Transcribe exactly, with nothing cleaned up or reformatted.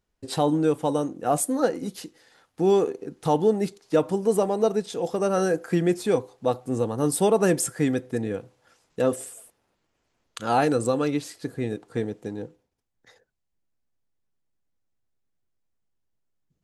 çalınıyor falan. Aslında ilk bu tablonun ilk yapıldığı zamanlarda hiç o kadar hani kıymeti yok baktığın zaman. Hani sonra da hepsi kıymetleniyor. Ya f- aynen zaman geçtikçe kıymet, kıymetleniyor.